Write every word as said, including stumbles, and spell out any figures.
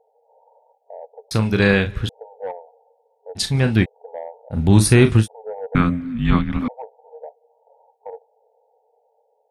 백성들의 불순종 측면도 있지만 모세의 불순종에 대한 이야기를 하고